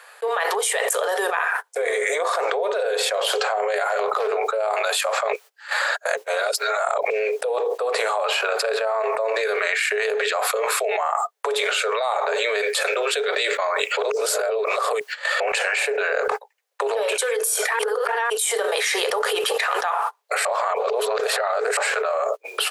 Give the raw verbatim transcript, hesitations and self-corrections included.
有蛮多选择的，对吧？对，有很多的小吃摊位，还有各种各样的小饭馆，哎，嗯，都都挺好吃的。再加上当地的美食也比较丰富嘛，不仅是辣的，因为成都这个地方，普陀斯来路和不同城市的人，不同对，就是其他各个地区的美食也都可以品尝到。少哈俄罗斯的下的吃的。